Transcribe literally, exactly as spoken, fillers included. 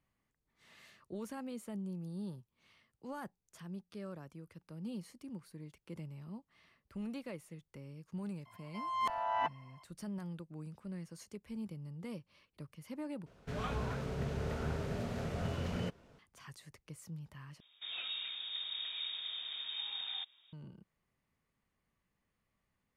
오삼일사님이 우와 잠이 깨어 라디오 켰더니 수디 목소리를 듣게 되네요. 동디가 있을 때 굿모닝 에프엠 네, 조찬낭독 모임 코너에서 수디 팬이 됐는데 이렇게 새벽에 목... 자주 듣겠습니다. 음...